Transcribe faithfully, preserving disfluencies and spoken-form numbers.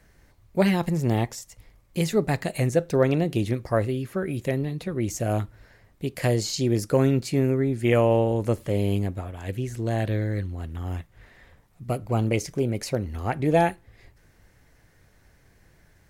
What happens next is Rebecca ends up throwing an engagement party for Ethan and Teresa because she was going to reveal the thing about Ivy's letter and whatnot. But Gwen basically makes her not do that.